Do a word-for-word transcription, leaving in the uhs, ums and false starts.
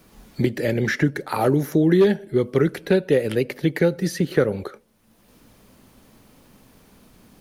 Mit einem Stück Alufolie überbrückte der Elektriker die Sicherung.